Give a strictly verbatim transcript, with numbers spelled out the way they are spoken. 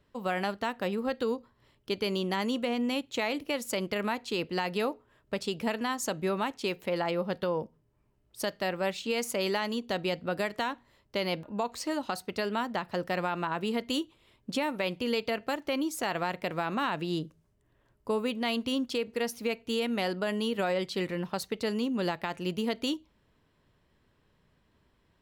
વર્ણવતા કહ્યું હતું કે તેની નાની બહેનને ચાઇલ્ડ કેર સેન્ટરમાં ચેપ લાગ્યો, પછી ઘરના સભ્યોમાં ચેપ ફેલાયો હતો. સત્તર વર્ષીય સૈલાની તબિયત બગડતા તેને બોક્સ હિલ હોસ્પિટલમાં દાખલ કરવામાં આવી હતી, જ્યાં વેન્ટિલેટર પર તેની સારવાર કરવામાં આવી. કોવિડ નાઇન્ટીન ચેપગ્રસ્ત વ્યક્તિએ મેલબર્નની રોયલ ચિલ્ડ્રન હોસ્પિટલની મુલાકાત લીધી હતી